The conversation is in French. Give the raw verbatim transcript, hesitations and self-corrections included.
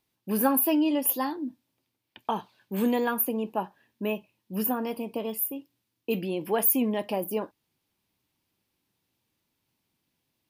Vous enseignez le slam? Ah, vous ne l'enseignez pas, mais vous en êtes intéressé? Eh bien, voici une occasion.